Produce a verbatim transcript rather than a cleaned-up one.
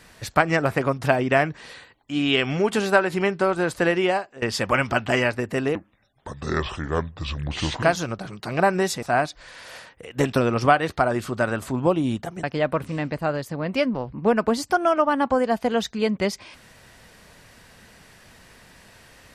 España lo hace contra Irán y en muchos establecimientos de hostelería eh, se ponen pantallas de tele. Pantallas gigantes en muchos casos, en otras no tan grandes, quizás dentro de los bares para disfrutar del fútbol y también... Que ya por fin ha empezado este buen tiempo. Bueno, pues esto no lo van a poder hacer los clientes